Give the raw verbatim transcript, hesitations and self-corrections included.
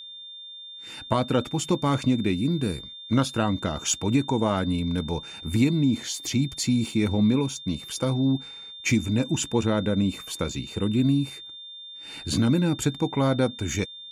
Pátrat po stopách někde jinde, na stránkách s poděkováním nebo v jemných střípcích jeho milostných vztahů či v neuspořádaných vztazích rodinných, znamená předpokládat, že